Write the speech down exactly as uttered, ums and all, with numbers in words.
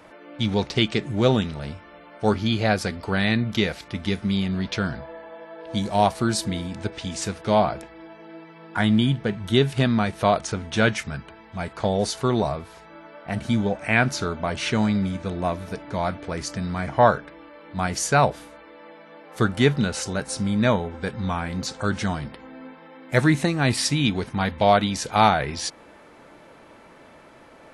He will take it willingly, for he has a grand gift to give me in return. He offers me the peace of God. I need but give him my thoughts of judgment, my calls for love, and he will answer by showing me the love that God placed in my heart, myself. Forgiveness lets me know that minds are joined. Everything I see with my body's eyes